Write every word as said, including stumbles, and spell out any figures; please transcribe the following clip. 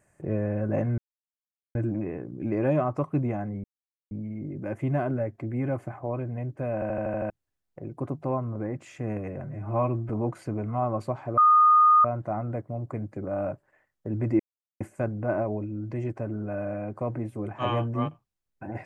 آه، لأن ال- القراية أعتقد يعني بقى في نقلة كبيرة في حوار إن أنت الكتب طبعا ما بقتش يعني هارد بوكس بالمعنى الأصح بقى. أنت عندك ممكن تبقى البي دي إفات بقى والديجيتال كوبيز والحاجات اه دي. اه